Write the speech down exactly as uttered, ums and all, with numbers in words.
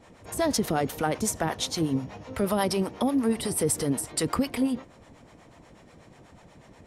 Certified Flight Dispatch Team, providing en route assistance to quickly